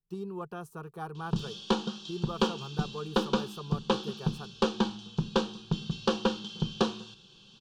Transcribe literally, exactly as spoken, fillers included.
तीनवटा सरकार मात्रै तीन वर्षभन्दा बढी समयसम्म टिकेका छन्।